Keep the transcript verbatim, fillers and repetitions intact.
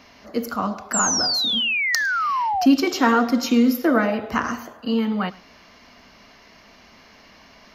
It's called God Loves Me. Teach a child to choose the right path and when.